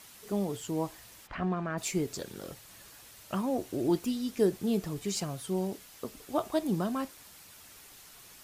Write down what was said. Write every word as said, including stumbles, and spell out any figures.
跟我说他妈妈确诊了，然后我第一个念头就想说，我我你妈妈